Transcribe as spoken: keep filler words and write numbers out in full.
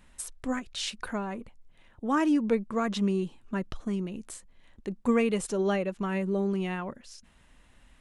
"Sprite," she cried, "why do you begrudge me my playmates, the greatest delight of my lonely hours?"